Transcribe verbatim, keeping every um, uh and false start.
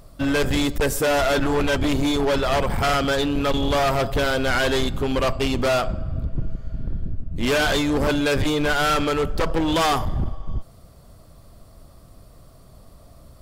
الذي تساءلون به والأرحام إن الله كان عليكم رقيبا يا أيها الذين آمنوا اتقوا الله